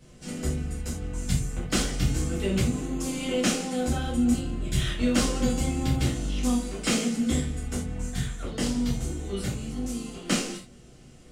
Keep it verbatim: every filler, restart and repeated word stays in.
If you knew anything about me, you would have been much more tender.